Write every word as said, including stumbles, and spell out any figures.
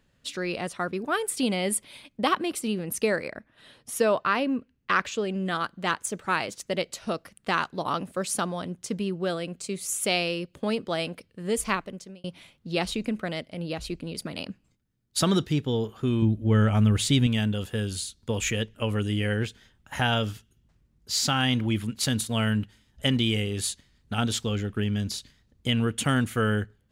industry as Harvey Weinstein is, that makes it even scarier. So I'm actually not that surprised that it took that long for someone to be willing to say point blank, this happened to me. Yes, you can print it. And yes, you can use my name. Some of the people who were on the receiving end of his bullshit over the years have signed, we've since learned, N D As, non-disclosure agreements, in return for